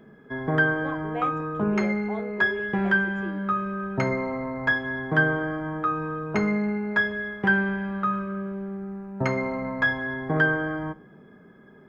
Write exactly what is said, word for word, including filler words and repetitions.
not meant to be an ongoing entity.